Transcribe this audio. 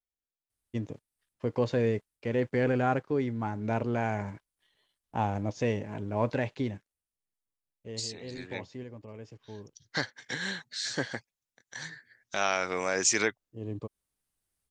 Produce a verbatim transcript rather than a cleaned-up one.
Quinto. Fue cosa de querer pegarle el arco y mandarla a, no sé, a la otra esquina. Es, Sí, era sí, sí. imposible controlar ese fútbol. Ah, como decir, Era imposible.